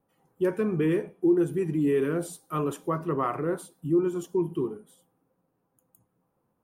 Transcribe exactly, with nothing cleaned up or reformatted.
Hi ha també unes vidrieres en les quatre barres i unes escultures.